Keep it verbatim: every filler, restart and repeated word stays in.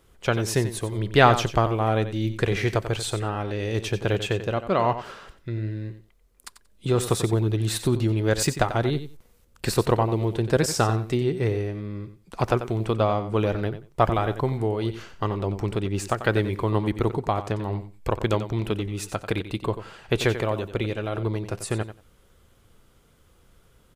Cioè nel senso, mi piace parlare di crescita personale, eccetera, eccetera, però mh, io sto seguendo degli studi universitari che sto trovando molto interessanti e mh, a tal punto da volerne parlare con voi, ma non da un punto di vista accademico, non vi preoccupate, ma un, proprio da un punto di vista critico, e cercherò di aprire l'argomentazione